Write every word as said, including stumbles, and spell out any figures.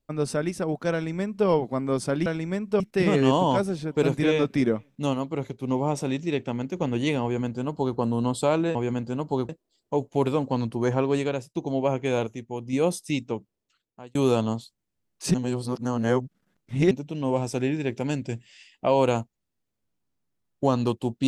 Cuando salís a buscar alimento, cuando salís a alimento, viste, No, de tu no, casa ya pero están es tirando que, tiro. no, no, pero es que tú no vas a salir directamente cuando llegan, obviamente no, porque cuando uno sale, obviamente no, porque, oh, perdón, cuando tú ves algo llegar así, ¿tú cómo vas a quedar? Tipo, Diosito, ayúdanos. Sí. No, me dijo, no, no, tú no vas a salir directamente. Ahora, cuando tú